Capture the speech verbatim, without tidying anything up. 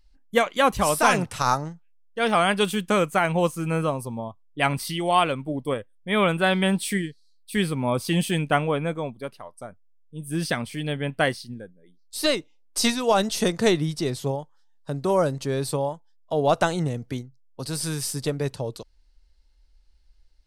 要要挑战上堂，要挑战就去特战或是那种什么两栖蛙人部队，没有人在那边去去什么新训单位，那跟我不叫挑战，你只是想去那边带新人而已。所以其实完全可以理解说，很多人觉得说，哦，我要当一年兵，我就是时间被偷走。